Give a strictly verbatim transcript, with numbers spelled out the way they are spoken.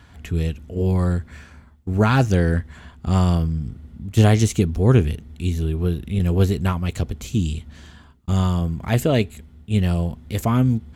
to it, or rather, um, did I just get bored of it easily? Was, you know, was it not my cup of tea? Um, I feel like, you know, if I'm